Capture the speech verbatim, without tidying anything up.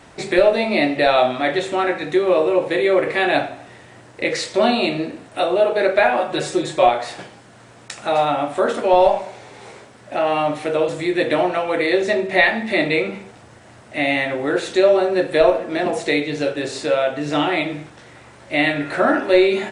Building, and um, I just wanted to do a little video to kind of explain a little bit about the sluice box. Uh, first of all, uh, for those of you that don't know, it is in patent pending, and we're still in the developmental stages of this uh, design. And currently